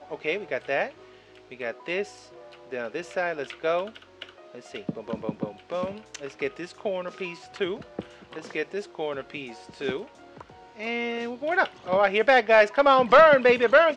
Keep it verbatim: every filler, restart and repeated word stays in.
Okay, we got that. We got this. Then on this side, let's go. Let's see. Boom, boom, boom, boom, boom. Let's get this corner piece too. Let's get this corner piece too. And we're going up. Oh, I hear bad guys. Come on, burn, baby, burn.